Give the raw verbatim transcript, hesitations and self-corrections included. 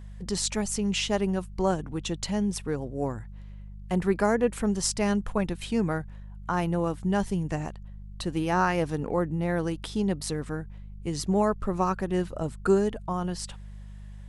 a distressing shedding of blood which attends real war, and regarded from the standpoint of humor, I know of nothing that, to the eye of an ordinarily keen observer, is more provocative of good, honest